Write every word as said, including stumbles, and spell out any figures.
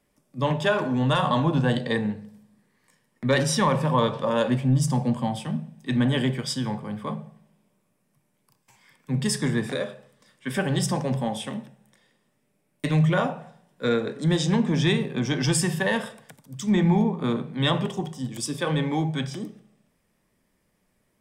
Dans le cas où on a un mot de taille n, bah ici on va le faire avec une liste en compréhension, et de manière récursive encore une fois. Donc qu'est-ce que je vais faire? Je vais faire une liste en compréhension, et donc là, euh, imaginons que j'ai, je, je sais faire tous mes mots, euh, mais un peu trop petits. Je sais faire mes mots petits,